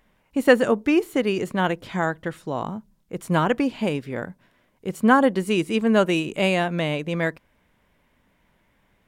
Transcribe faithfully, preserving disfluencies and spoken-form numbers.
He says obesity is not a character flaw. It's not a behavior. It's not a disease, even though the A M A, the American